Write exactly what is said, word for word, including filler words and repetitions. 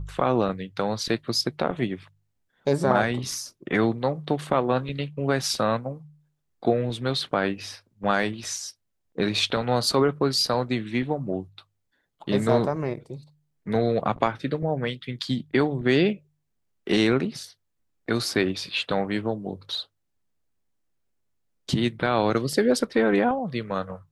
falando, então eu sei que você tá vivo. Exato. Mas eu não tô falando e nem conversando com os meus pais, mas eles estão numa sobreposição de vivo ou morto. E no, Exatamente. no, a partir do momento em que eu ver eles, eu sei se estão vivos ou mortos. Que da hora. Você viu essa teoria onde, mano?